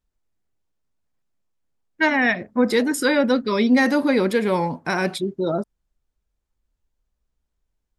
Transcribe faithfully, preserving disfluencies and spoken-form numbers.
对，我觉得所有的狗应该都会有这种呃职责。